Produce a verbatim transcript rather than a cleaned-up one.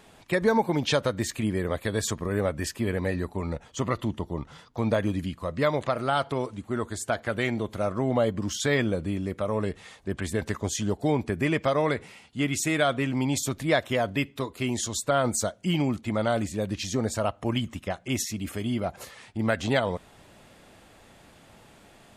che abbiamo cominciato a descrivere, ma che adesso proveremo a descrivere meglio con, soprattutto con, con Dario Di Vico. Abbiamo parlato di quello che sta accadendo tra Roma e Bruxelles, delle parole del Presidente del Consiglio Conte, delle parole ieri sera del Ministro Tria, che ha detto che in sostanza, in ultima analisi, la decisione sarà politica e si riferiva, immaginiamo,